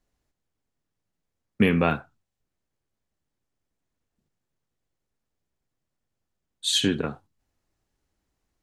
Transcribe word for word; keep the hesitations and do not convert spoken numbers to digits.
明白。是的。